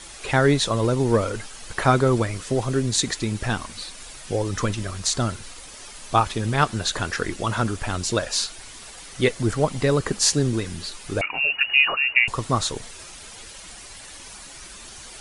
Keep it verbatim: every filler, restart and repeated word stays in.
carries on a level road a cargo weighing four hundred sixteen pounds, more than twenty-nine stone, but in a mountainous country one hundred pounds less. Yet with what delicate slim limbs, without a bulk of muscle.